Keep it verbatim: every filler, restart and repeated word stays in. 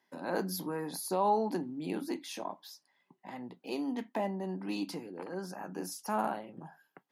Birds were sold in music shops and independent retailers at this time.